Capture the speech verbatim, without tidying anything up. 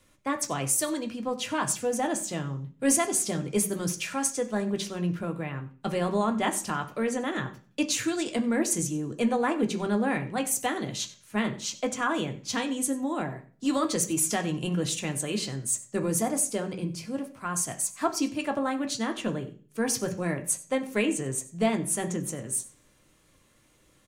That's why so many people trust Rosetta Stone. Rosetta Stone is the most trusted language learning program, available on desktop or as an app. It truly immerses you in the language you want to learn, like Spanish, French, Italian, Chinese, and more. You won't just be studying English translations. The Rosetta Stone intuitive process helps you pick up a language naturally, first with words, then phrases, then sentences.